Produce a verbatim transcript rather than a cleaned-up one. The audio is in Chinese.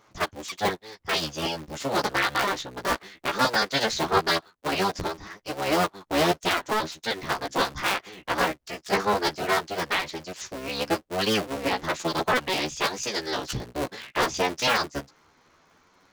她不是真，她已经不是我的妈妈了什么的。然后呢，这个时候呢，我又从我又我又假装是正常的状态，然后这最后呢，就让这个男生就处于一个孤立无援，他说的话没人相信的那种程度，然后先这样子。